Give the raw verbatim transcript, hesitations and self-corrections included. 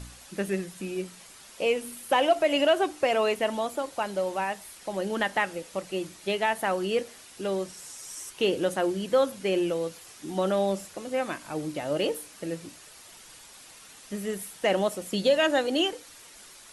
Entonces sí, es algo peligroso, pero es hermoso cuando vas como en una tarde, porque llegas a oír los, ¿qué? Los aullidos de los monos, ¿cómo se llama? Aulladores. Se les- Entonces es hermoso. Si llegas a venir,